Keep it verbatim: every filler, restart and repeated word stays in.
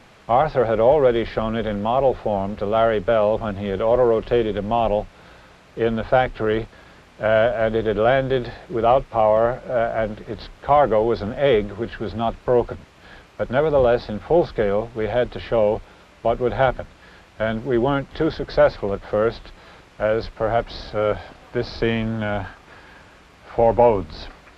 Arthur had already shown it in model form to Larry Bell when he had auto-rotated a model in the factory, uh, and it had landed without power, uh, and its cargo was an egg which was not broken. But nevertheless, in full scale, we had to show what would happen. And we weren't too successful at first, as perhaps uh, this scene uh, forebodes.